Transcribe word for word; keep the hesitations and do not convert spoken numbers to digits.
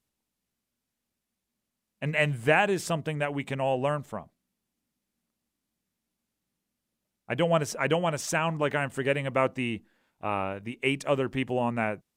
And, and that is something that we can all learn from. I don't want to I don't want to sound like I'm forgetting about the uh, the eight other people on that